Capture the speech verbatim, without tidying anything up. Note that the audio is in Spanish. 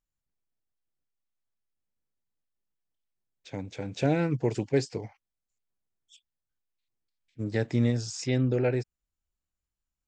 Chan, chan, chan, por supuesto. Ya tienes cien dólares.